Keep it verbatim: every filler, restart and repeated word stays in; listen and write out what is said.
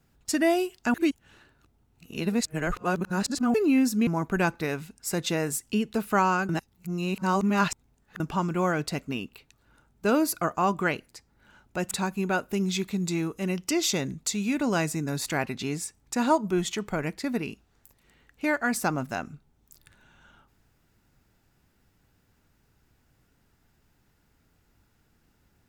Today, I will be can use me more productive, such as eat the frog and the Pomodoro technique. Those are all great, but talking about things you can do in addition to utilizing those strategies to help boost your productivity. Here are some of them.